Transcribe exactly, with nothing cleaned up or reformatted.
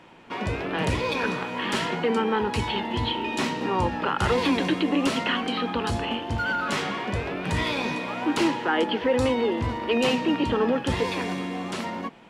Eh, e man mano che ti avvicini, oh caro, sento tutti i brividi caldi sotto la pelle. Ma che fai? Ti fermi lì? I miei istinti sono molto secchi.